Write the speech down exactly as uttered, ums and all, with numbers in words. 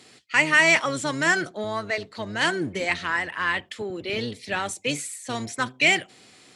Hei, hei alle sammen, og velkommen. Det her er Toril fra Spiss som snakker.